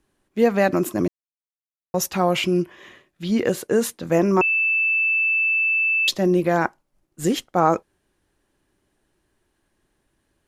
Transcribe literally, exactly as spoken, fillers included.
Wir werden uns nämlich austauschen, wie es ist, wenn man Selbstständiger sichtbar